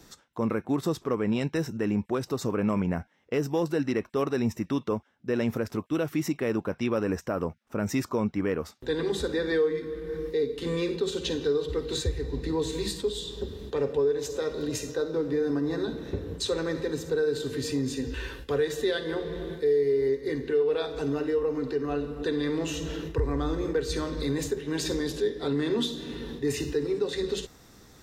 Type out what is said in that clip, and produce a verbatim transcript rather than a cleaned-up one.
con recursos provenientes del impuesto sobre nómina. Es voz del director del Instituto de la Infraestructura Física Educativa del Estado, Francisco Ontiveros. Tenemos al día de hoy eh, quinientos ochenta y dos proyectos ejecutivos listos para poder estar licitando el día de mañana, solamente en espera de suficiencia. Para este año, eh, entre obra anual y obra multianual, tenemos programada una inversión en este primer semestre, al menos, de siete mil doscientos